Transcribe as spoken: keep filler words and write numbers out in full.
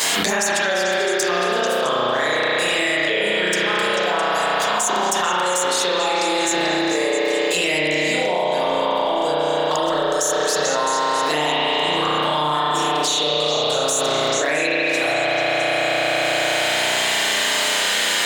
Pastor Charles, we were talking on the phone, right? And we were talking about possible topics and show ideas and everything. And you all know, all, the, all of our listeners know that we were on, we had a show called Ghosted, right?